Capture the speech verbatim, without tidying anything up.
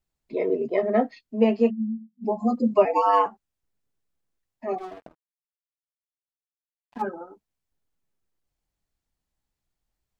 क्या मिल गया मतलब। मैं क्या, बहुत बड़ा। हाँ। हाँ।